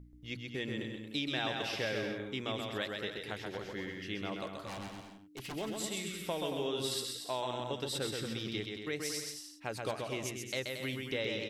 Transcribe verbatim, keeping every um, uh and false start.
You can email the show, emails directly at casual watch review at gmail dot com. If you want to follow us on other social media, Chris has got his Everyday